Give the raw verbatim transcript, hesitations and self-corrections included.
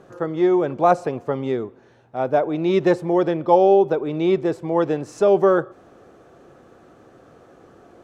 from you and blessing from you, uh, that we need this more than gold, that we need this more than silver,